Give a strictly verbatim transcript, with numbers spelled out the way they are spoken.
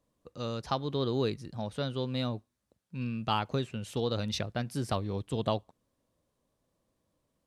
呃差不多的位置哦，虽然说没有嗯把亏损缩得很小，但至少有做到